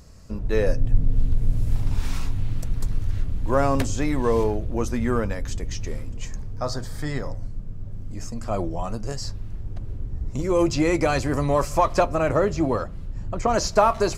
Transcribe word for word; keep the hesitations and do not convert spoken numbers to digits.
dead. Ground Zero was the Urinext exchange. How's it feel? You think I wanted this? You O G A guys are even more fucked up than I'd heard you were. I'm trying to stop this